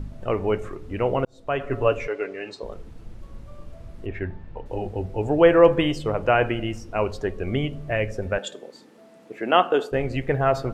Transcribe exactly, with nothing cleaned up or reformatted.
Now avoid fruit. You don't want to spike your blood sugar and your insulin. If you're overweight or obese or have diabetes, I would stick to meat, eggs, and vegetables. If you're not those things, you can have some